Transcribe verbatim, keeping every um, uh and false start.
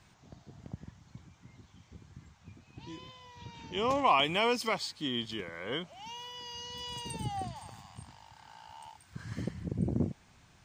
You, you're alright, Noah's rescued you.